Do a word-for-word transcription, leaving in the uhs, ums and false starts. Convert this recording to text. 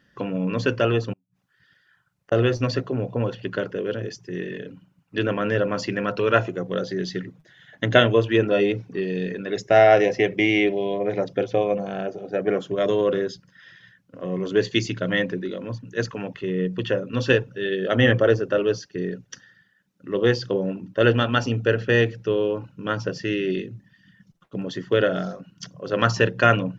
como, no sé, tal vez, un- tal vez, no sé cómo, cómo explicarte, a ver, este, de una manera más cinematográfica, por así decirlo. En cambio, vos viendo ahí eh, en el estadio, así en vivo, ves las personas, o sea, ves los jugadores, o los ves físicamente, digamos, es como que, pucha, no sé, eh, a mí me parece tal vez que lo ves como tal vez más, más imperfecto, más así como si fuera, o sea, más cercano